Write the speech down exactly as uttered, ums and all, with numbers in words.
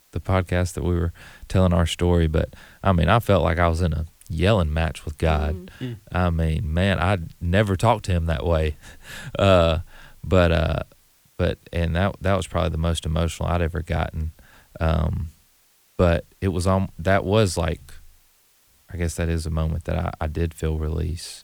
the podcast that we were telling our story. But, I mean, I felt like I was in a yelling match with God. Mm-hmm. I mean, man, I never talked to him that way. Uh, but, uh, but, and that, that was probably the most emotional I'd ever gotten. Um, but it was on, that was like, I guess that is a moment that I, I did feel release.